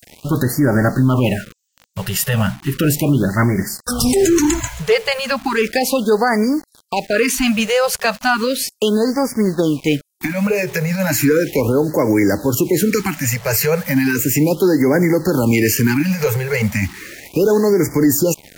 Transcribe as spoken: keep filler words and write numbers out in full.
protegida de la primavera. Notistema, Héctor Escamilla Ramírez. Detenido por el caso Giovanni, aparece en videos captados en el dos mil veinte. El hombre detenido en la ciudad de Torreón, Coahuila, por su presunta participación en el asesinato de Giovanni López Ramírez en abril de dos mil veinte, era uno de los policías